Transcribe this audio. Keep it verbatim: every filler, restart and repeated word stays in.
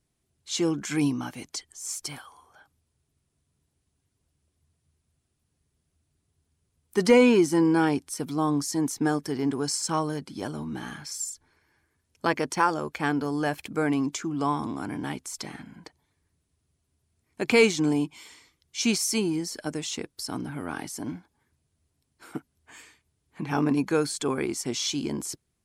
She'll dream of it still. The days and nights have long since melted into a solid yellow mass, like a tallow candle left burning too long on a nightstand. Occasionally, she sees other ships on the horizon. And how many ghost stories has she inspired?